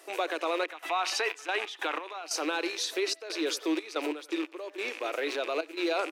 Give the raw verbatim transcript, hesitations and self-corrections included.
Rumba catalana que fa setze anys que roda escenaris, festes i estudis amb un estil propi, barreja d'alegria,